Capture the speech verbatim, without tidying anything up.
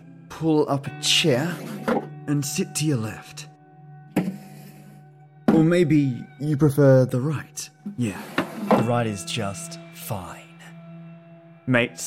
pull up a chair and sit to your left. Or maybe you prefer the right. Yeah, the right is just fine. Mate,